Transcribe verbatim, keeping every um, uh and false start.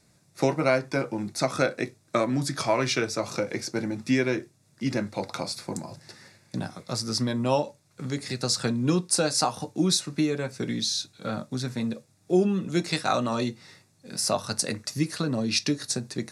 vorbereiten und Sachen, äh, musikalische Sachen experimentieren in diesem Podcast-Format. Genau, also dass wir noch wirklich das können nutzen, Sachen ausprobieren, für uns herausfinden, äh, um wirklich auch neue Sachen zu entwickeln, neue Stücke zu entwickeln,